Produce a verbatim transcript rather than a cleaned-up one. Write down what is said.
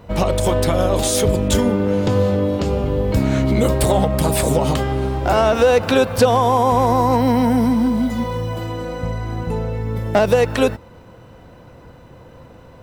Pas trop tard, surtout, ne prends pas froid. Avec le temps, avec le temps.